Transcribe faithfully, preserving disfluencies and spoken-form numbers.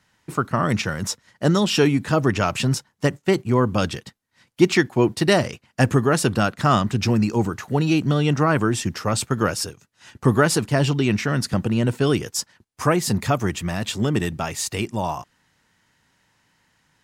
for car insurance, and they'll show you coverage options that fit your budget. Get your quote today at Progressive dot com to join the over twenty-eight million drivers who trust Progressive. Progressive Casualty Insurance Company and Affiliates. Price and coverage match limited by state law.